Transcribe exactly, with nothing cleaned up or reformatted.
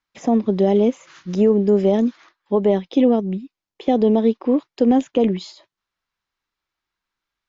Alexandre de Halès, Guillaume d'Auvergne, Robert Kilwardby, Pierre de Maricourt, Thomas Gallus.